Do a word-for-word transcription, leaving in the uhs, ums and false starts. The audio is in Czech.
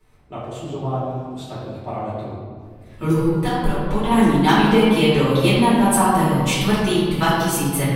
na posuzování ostatních parametrů. Lhůta pro podání nabídek je do dvacátého čtvrtého dva tisíce